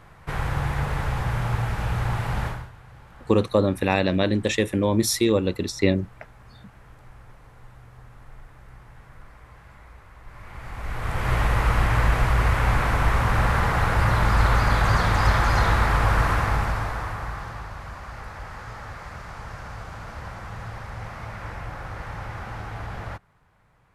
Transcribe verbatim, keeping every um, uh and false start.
كرة قدم في العالم، هل انت شايف ان هو ميسي ولا كريستيانو؟